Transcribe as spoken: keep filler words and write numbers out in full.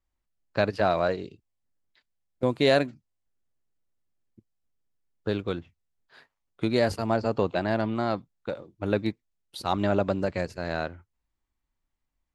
कर जा भाई। क्योंकि यार, बिल्कुल। क्योंकि ऐसा हमारे साथ होता है ना यार, हम ना क- मतलब कि सामने वाला बंदा कैसा है यार,